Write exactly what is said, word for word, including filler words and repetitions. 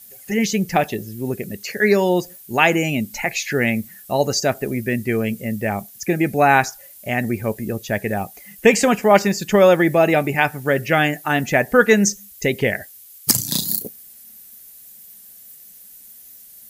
finishing touches as we look at materials, lighting, and texturing, all the stuff that we've been doing in Down. It's going to be a blast, and we hope that you'll check it out. Thanks so much for watching this tutorial, everybody. On behalf of Red Giant, I'm Chad Perkins. Take care.